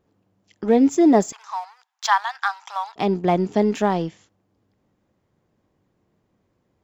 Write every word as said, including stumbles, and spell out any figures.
Renci Nursing Home, Jalan Angklong, and Blandford Drive.